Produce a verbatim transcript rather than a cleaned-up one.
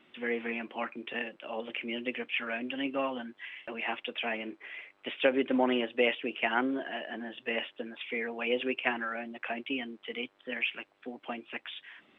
It's very, very important to all the community groups around Donegal, and we have to try and distribute the money as best we can uh, and as best in as fair a way as we can around the county. And to date, there's like four point six